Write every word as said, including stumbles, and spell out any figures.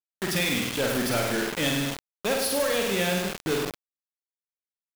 retaining Jeffrey Tucker. And that story at the end, the